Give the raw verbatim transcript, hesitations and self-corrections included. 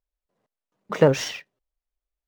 Cloche.